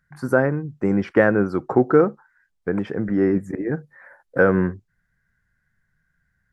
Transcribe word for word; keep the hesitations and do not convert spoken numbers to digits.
zu sein, den ich gerne so gucke, wenn ich N B A sehe. Ähm,